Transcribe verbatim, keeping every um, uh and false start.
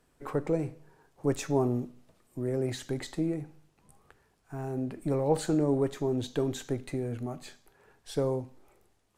Quickly, which one really speaks to you, and you'll also know which ones don't speak to you as much. So